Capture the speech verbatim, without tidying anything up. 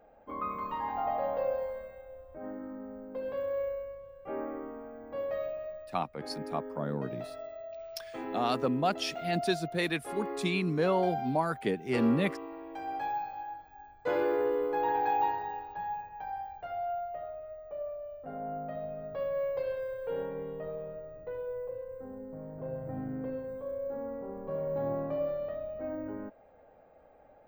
Topics and top priorities. Uh, the much anticipated fourteen mil market in Nixon.